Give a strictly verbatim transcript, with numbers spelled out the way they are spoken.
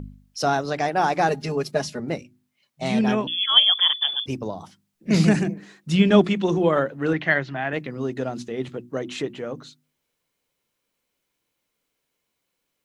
So I was like, I know I got to do what's best for me. And you know, I'm people off. Do you know people who are really charismatic and really good on stage, but write shit jokes?